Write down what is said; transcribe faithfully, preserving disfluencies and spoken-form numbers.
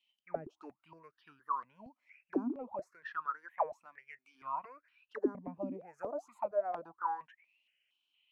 مجدالدین کیوانی در نخستین شماره فصلنامه دیاره که در بهار هزار و سیصد و نود و پنج